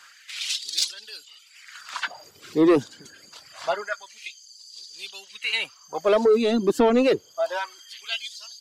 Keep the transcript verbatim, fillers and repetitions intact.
Durian Belanda. Ni dia. Baru dah bau putih. Ni bau putih ni. Berapa lama lagi eh? Besar ni kan? Pada sebulan lagi besar.